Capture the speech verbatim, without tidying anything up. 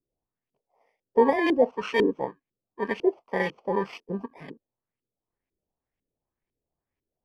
The land of the season, where the fifth grade finished in Japan.